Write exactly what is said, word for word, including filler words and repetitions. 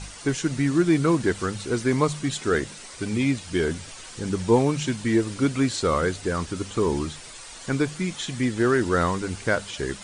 There should be really no difference, as they must be straight, the knees big, and the bones should be of goodly size down to the toes, and the feet should be very round and cat-shaped,